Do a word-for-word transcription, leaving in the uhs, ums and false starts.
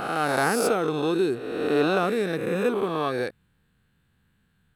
Dance ஆடும்போது எல்லாரும் என்னை கிண்டல் பண்ணுவாங்க.